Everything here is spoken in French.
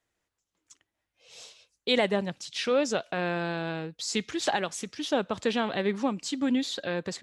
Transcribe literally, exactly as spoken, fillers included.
Et la dernière petite chose, euh, c'est plus, alors c'est plus partager avec vous un petit bonus, euh, parce que